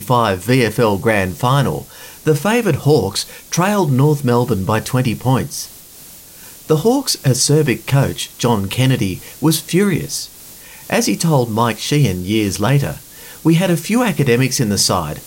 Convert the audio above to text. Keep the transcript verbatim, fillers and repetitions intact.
five V F L Grand Final, the favoured Hawks trailed North Melbourne by twenty points. The Hawks' acerbic coach, John Kennedy, was furious. As he told Mike Sheehan years later, "We had a few academics in the side,